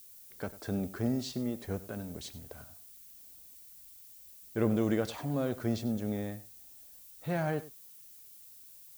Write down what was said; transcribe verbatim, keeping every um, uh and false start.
같은 근심이 되었다는 것입니다. 여러분들, 우리가 정말 근심 중에 해야 할